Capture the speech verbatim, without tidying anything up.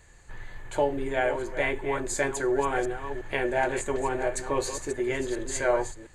told me that it was bank one, sensor one, and that is the one that's closest to the engine. So